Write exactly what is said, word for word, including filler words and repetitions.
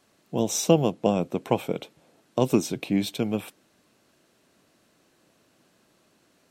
While some admired the prophet, others accused him of